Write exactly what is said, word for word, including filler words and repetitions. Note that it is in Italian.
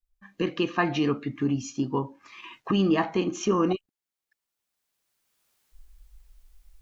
perché fa il giro più turistico. Quindi attenzione.